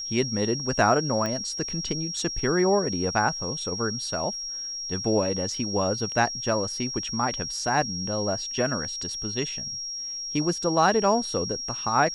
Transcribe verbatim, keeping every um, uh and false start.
He admitted without annoyance the continued superiority of Athos over himself, devoid as he was of that jealousy which might have saddened a less generous disposition. He was delighted also that the high